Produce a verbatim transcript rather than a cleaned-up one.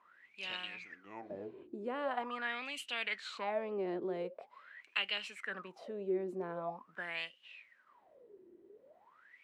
Yeah. ten years ago. Yeah, I mean, I only started sharing it, like, I guess it's gonna be two years now, but